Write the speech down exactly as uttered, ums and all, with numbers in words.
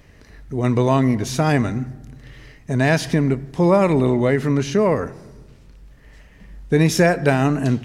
the one belonging to Simon, and asked him to pull out a little way from the shore. Then he sat down and